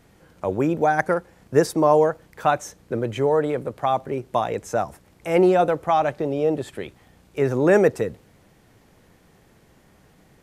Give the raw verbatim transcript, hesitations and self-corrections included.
A weed whacker, this mower cuts the majority of the property by itself. Any other product in the industry is limited